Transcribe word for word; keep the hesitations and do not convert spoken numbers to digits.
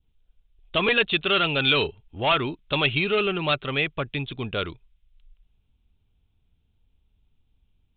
తమిళ చిత్రరంగంలో వారు తమ హీరోలను మాత్రమే పట్టించుకుంటారు.